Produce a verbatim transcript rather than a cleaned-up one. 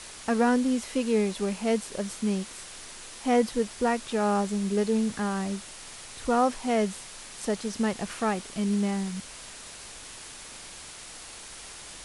Around these figures were heads of snakes, heads with black jaws and glittering eyes, twelve heads such as might affright any man.